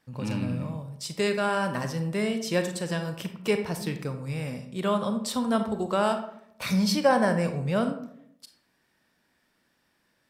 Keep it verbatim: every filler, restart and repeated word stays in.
거잖아요. 음. 지대가 낮은데 지하주차장은 깊게 팠을 경우에 이런 엄청난 폭우가 단시간 안에 오면